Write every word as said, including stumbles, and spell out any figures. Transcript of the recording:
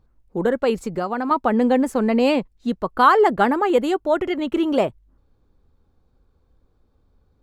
உடற்பயிற்சி கவனமா பண்ணுங்கன்னு சொன்னனே, இப்ப கால்ல கனமா எதையோ போட்டுட்டு நிக்கறீங்களே...